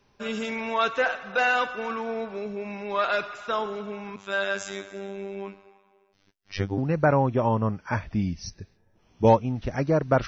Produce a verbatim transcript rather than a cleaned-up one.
وتأبى قلوبهم وأكثرهم فاسقون. چگونه برای آنان عهدی است با اینکه اگر بر